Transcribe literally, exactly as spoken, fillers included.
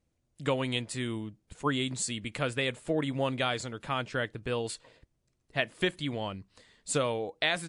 going into free agency because they had forty-one guys under contract. The Bills had fifty-one. So as